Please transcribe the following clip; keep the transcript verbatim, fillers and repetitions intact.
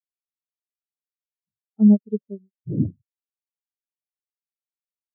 Она приходит.